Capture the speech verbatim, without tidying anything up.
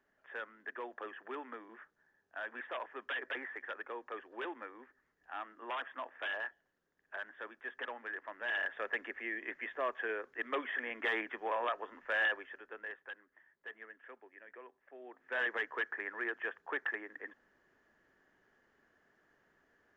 Um, the goalpost will move. Uh, we start off with the basics that the goalpost will move, and life's not fair, and so we just get on with it from there. So I think if you if you start to emotionally engage, well, that wasn't fair, we should have done this, then then you're in trouble. You know, you've got to look forward very, very quickly and readjust quickly in, in